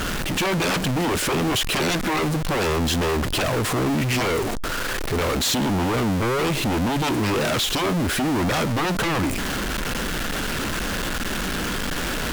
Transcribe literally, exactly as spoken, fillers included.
He turned out to be a famous character of the plains named California Joe, and on seeing the young boy, he immediately asked him if he were not Bill Cody.